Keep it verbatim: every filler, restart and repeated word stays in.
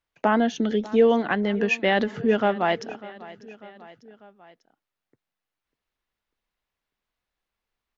spanischen Regierung an den Beschwerdeführer weiter.